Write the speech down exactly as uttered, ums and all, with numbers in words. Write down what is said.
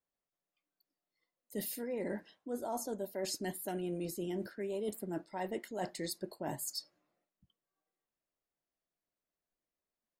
The Freer was also the first Smithsonian museum created from a private collector's bequest.